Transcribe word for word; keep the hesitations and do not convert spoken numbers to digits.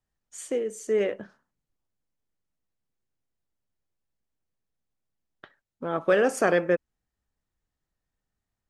Sì, sì. No, quello sarebbe